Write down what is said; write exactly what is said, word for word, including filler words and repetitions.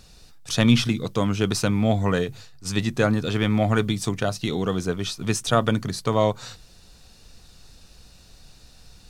přemýšlí o tom, že by se mohli zviditelnit a že by mohli být součástí Eurovize. Vy, vy třeba Ben Christoval